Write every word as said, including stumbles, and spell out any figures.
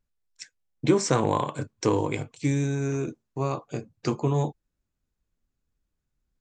りょうさんは、えっと、野球は、えっと、この